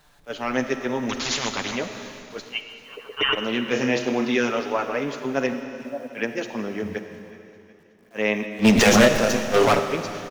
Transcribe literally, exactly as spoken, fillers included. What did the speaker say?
personalmente tengo muchísimo cariño. Pues cuando yo empecé en este mundillo de los wargames, fue una de mis referencias cuando yo empecé en internet, los wargames.